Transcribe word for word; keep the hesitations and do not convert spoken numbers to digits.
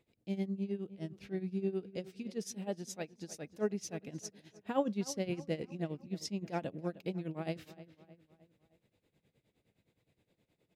in you and through you. If you just had just like just like thirty seconds, how would you say that, you know, you've seen God at work in your life?